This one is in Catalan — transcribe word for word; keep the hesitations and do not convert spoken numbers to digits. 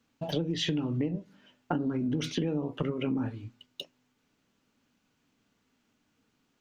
tradicionalment en la indústria del programari.